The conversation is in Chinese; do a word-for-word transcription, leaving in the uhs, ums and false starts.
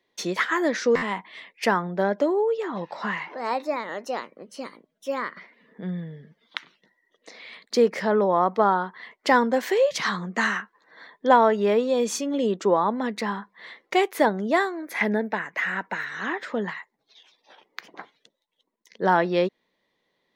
其他的蔬菜长得都要快。我要这样，这样，这样，这样。嗯，这颗萝卜长得非常大，老爷爷心里琢磨着，该怎样才能把它拔出来。老爷爷